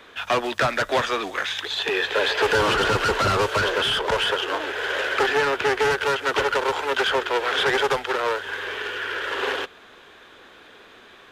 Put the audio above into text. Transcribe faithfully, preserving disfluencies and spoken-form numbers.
Al voltant de quarts de dues. Sí, está, esto tenemos que estar preparado para estas cosas, ¿no? Pues bien, lo que queda claro es una cosa, que el Rojo no té sort al Barça aquesta temporada.